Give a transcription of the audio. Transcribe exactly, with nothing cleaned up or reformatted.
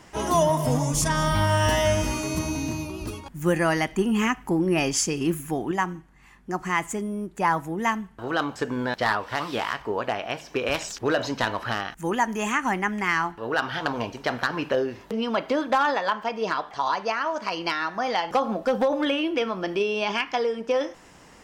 Vừa rồi là tiếng hát của nghệ sĩ Vũ Lâm. Ngọc Hà xin chào Vũ Lâm. Vũ Lâm xin chào khán giả của đài ét bê ét. Vũ Lâm xin chào Ngọc Hà. Vũ Lâm đi hát hồi năm nào? Vũ Lâm hát năm một nghìn chín trăm tám mươi tư. Nhưng mà trước đó là Lâm phải đi học thọ giáo thầy nào mới là có một cái vốn liếng để mà mình đi hát cải lương chứ.